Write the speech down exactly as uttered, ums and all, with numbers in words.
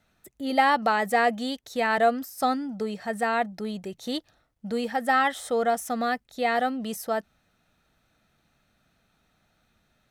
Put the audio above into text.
Ilavazhagi carrom सन् दुई हजार दुईदेखि दुई हजार सोह्रसम्म क्यारम विश्व